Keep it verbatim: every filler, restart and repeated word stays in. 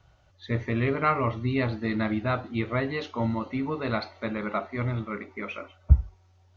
Se celebra los días de Navidad y Reyes con motivo de las celebraciones religiosas.